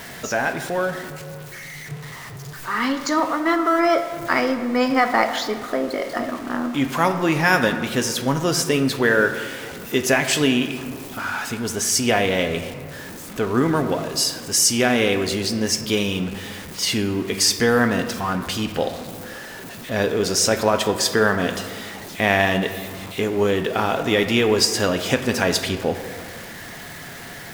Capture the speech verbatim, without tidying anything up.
Was that before? I don't remember it. I may have actually played it. I don't know. You probably haven't, because it's one of those things where it's actually, uh, I think it was the C I A. The rumor was the C I A was using this game to experiment on people. Uh, it was a psychological experiment, and it would, uh, the idea was to like hypnotize people.